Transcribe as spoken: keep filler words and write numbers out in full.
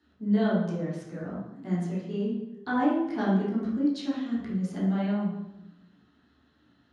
"No, dearest girl," answered he, "I am come to complete your happiness and my own."